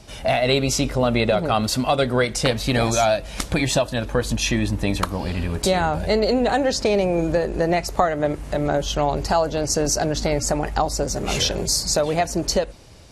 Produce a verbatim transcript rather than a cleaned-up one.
at A B C Columbia dot com. Mm-hmm. Some other great tips, you know, yes. uh, put yourself in the other person's shoes and things are a great way to do it too. Yeah, and, and understanding the, the next part of em emotional intelligence is understanding someone else's emotions. Sure. So we have some tips.